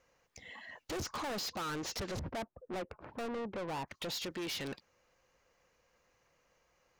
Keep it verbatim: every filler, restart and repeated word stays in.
This corresponds to the step-like semi-Dirac distribution